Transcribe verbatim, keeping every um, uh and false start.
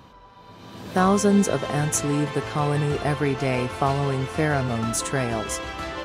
Thousands of ants leave the colony every day following pheromones trails.